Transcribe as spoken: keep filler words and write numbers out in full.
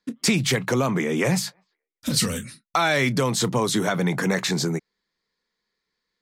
Teach at Columbia, yes? That's right. I don't suppose you have any connections in the...